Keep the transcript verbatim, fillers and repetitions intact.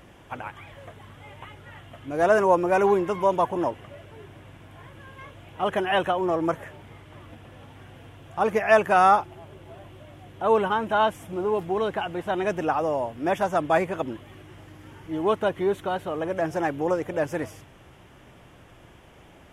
dhacay magaaladan waa magaalo weyn dad badan baa ku nool halkan ceelka u nool marka halkii ceelka awal haantaas madooba buulada ka cabaysan naga dilaacdo meeshaas aan baahi ka qabnay iyo water kiosk kaas oo laga dhaansanay buulada ka dhaansanaysa